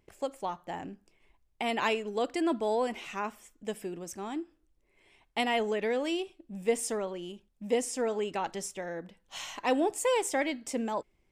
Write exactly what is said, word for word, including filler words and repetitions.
flip-flop them. And I looked in the bowl and half the food was gone. And I literally, viscerally, viscerally got disturbed. I won't say I started to melt.